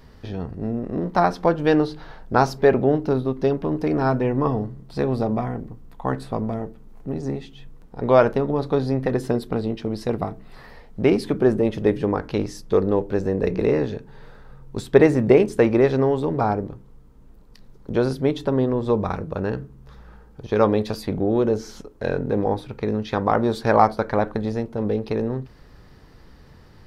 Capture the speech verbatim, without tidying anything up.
Não tá, você pode ver nos, nas perguntas do templo, não tem nada, irmão. Você usa barba? Corte sua barba. Não existe. Agora, tem algumas coisas interessantes para a gente observar. Desde que o presidente David Mackay se tornou presidente da igreja, os presidentes da igreja não usam barba. Joseph Smith também não usou barba, né? Geralmente as figuras é, demonstram que ele não tinha barba, e os relatos daquela época dizem também que ele não...